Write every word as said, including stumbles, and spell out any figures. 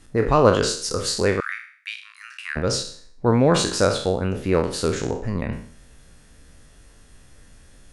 The apologists of slavery, beaten in the canvas, were more successful in the field of social opinion.